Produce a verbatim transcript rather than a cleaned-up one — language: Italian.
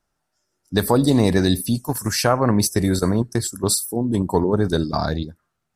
Le foglie nere del fico frusciavano misteriosamente sullo sfondo incolore dell'aria.